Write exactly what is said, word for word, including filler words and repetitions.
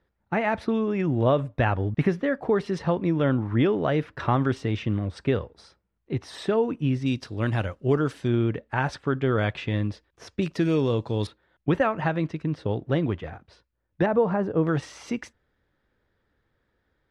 I absolutely love Babbel because their courses help me learn real-life conversational skills. It's so easy to learn how to order food, ask for directions, speak to the locals without having to consult language apps. Babbel has over six